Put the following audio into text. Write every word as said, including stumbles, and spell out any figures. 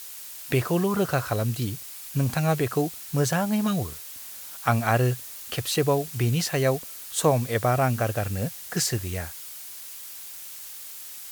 बेखौल' रोखा खालाम दि नोंथाङा बेखौ मोजाङै मावो। आं आरो खेबसेबाव बेनि सायाव सम एबा रां गारगारनो गोसो गैया।